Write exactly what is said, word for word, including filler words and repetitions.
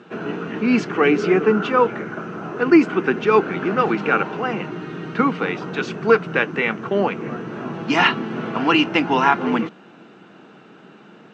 He's crazier than Joker. At least with the Joker, you know he's got a plan. Two-Face just flips that damn coin. Yeah? And what do you think will happen when...